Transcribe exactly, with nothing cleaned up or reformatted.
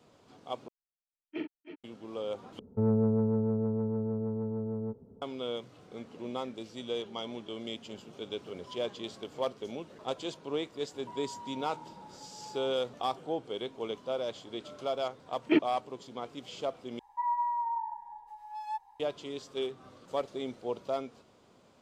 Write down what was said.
Înseamnă într-un an de zile mai mult de o mie cinci sute de tone, ceea ce este foarte mult. Acest proiect este destinat să acopere colectarea și reciclarea a, a aproximativ șapte mii, ceea ce este foarte important